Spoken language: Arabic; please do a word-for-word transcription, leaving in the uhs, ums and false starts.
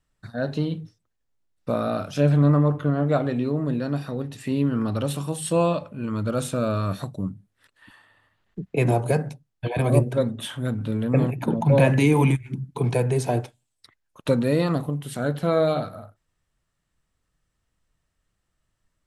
حياتي. فشايف ان انا ممكن ارجع لليوم اللي انا حولت فيه من مدرسة خاصة لمدرسة حكومة. ايه ده بجد؟ غريبة اه جدا. بجد بجد لان كان- كنت قد الموضوع. ايه واليوم كنت قد ايه ساعتها؟ كنت قد ايه؟ انا كنت ساعتها